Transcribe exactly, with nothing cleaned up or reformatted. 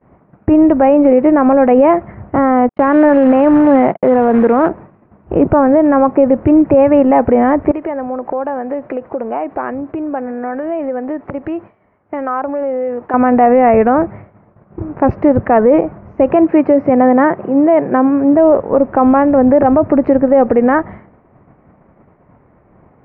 பின்டு பைன்னு சொல்லிட்டு நம்மளுடைய channel name இதில் வந்துடும். இப்போ வந்து நமக்கு இது பின் தேவையில்லை அப்படின்னா திருப்பி அந்த மூணு கோடை வந்து கிளிக் கொடுங்க. இப்போ அன்பின் பண்ணணுன்னு இது வந்து திருப்பி நார்மல் இது கமாண்டாகவே ஆகிடும், ஃபஸ்ட்டு இருக்காது. செகண்ட் ஃபீச்சர்ஸ் என்னதுன்னா, இந்த நம் இந்த ஒரு கமாண்ட் வந்து ரொம்ப பிடிச்சிருக்குது அப்படின்னா